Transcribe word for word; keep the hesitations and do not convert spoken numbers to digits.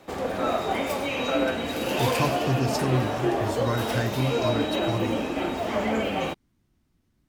The top of the cylinder is rotating on its body.